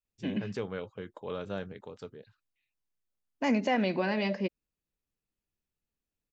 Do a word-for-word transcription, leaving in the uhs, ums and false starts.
已经很嗯，久没有回国了，在美国这边。那你在美国那边可以